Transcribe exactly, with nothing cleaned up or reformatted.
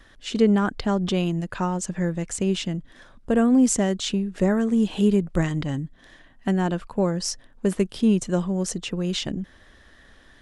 She did not tell Jane the cause of her vexation, but only said she verily hated Brandon, and that, of course, was the key to the whole situation.